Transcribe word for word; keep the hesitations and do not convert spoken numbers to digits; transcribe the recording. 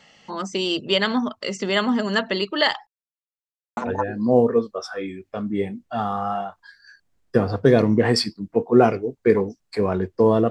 como si viéramos, estuviéramos en una película. Allá de morros, vas a ir también a, te vas a pegar un viajecito un poco largo, pero que vale toda la